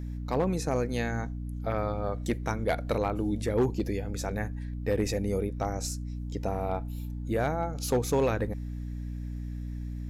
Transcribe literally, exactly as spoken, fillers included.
Kalau misalnya uh, kita nggak terlalu jauh gitu ya, misalnya dari senioritas kita ya so-so lah dengan